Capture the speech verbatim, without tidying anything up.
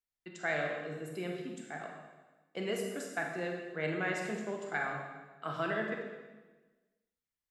trial is the STAMPEDE trial. In this prospective randomized controlled trial, one hundred fifty